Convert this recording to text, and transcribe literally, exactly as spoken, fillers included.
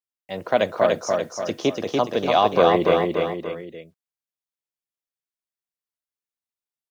and credit and credit cards, cards to keep to the keep company, the company operating. operating.